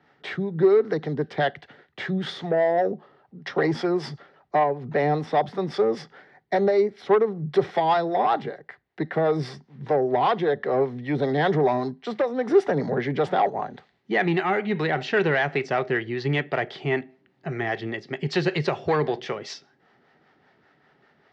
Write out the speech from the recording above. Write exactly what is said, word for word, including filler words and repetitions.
too good. They can detect too small traces of banned substances. And they sort of defy logic because the logic of using nandrolone just doesn't exist anymore, as you just outlined. Yeah, I mean, arguably, I'm sure there are athletes out there using it, but I can't imagine it's it's just it's a horrible choice.